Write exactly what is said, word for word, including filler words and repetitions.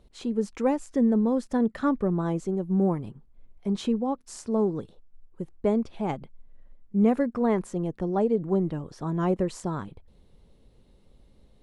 She was dressed in the most uncompromising of mourning, and she walked slowly, with bent head, never glancing at the lighted windows on either side.